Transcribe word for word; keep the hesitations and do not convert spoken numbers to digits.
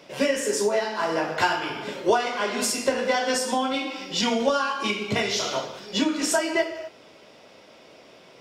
This is where I am coming. Why are you seated there this morning? You were intentional. You decided